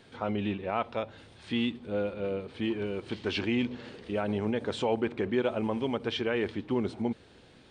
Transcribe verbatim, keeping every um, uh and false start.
حاملي الإعاقة في في في التشغيل. يعني هناك صعوبات كبيرة. المنظومة التشريعية في تونس